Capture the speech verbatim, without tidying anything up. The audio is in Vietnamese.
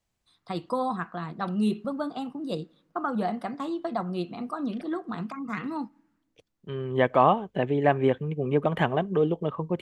thầy cô hoặc là đồng nghiệp vân vân, em cũng vậy. Có bao giờ em cảm thấy với đồng nghiệp mà em có những cái lúc mà em căng thẳng không? Ừ, dạ có, tại vì làm việc cũng nhiều căng thẳng lắm, đôi lúc là không có